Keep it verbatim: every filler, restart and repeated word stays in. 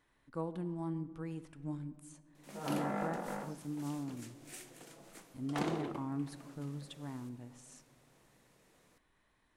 Golden One breathed once, and her breath was a moan, and then their arms closed around us.